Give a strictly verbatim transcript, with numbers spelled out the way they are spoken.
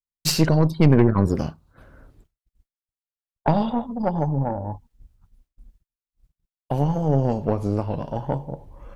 西高地那个样子的。哦哦，我知道了。哦，